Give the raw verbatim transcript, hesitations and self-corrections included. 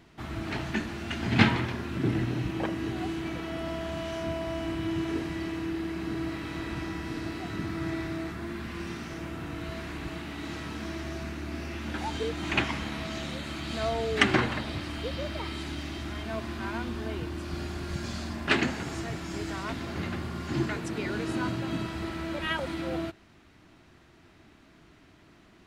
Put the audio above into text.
No. You did that. I know, can't wait. It's like it's off. Got scared or something? Get out.